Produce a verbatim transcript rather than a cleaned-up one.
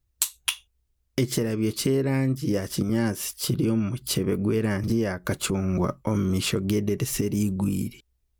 Ekirabyo ky'erangi ya kinyaatsi kiri omu mukyebe gw'erangi ya kacungwa omu maisho g'edirisa erigwire.